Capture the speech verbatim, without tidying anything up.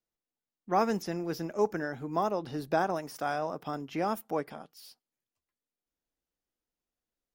Robinson was an opener who modeled his battling style upon Geoff Boycott's.